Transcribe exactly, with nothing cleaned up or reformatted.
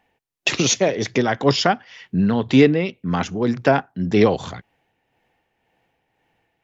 O sea, es que la cosa no tiene más vuelta de hoja.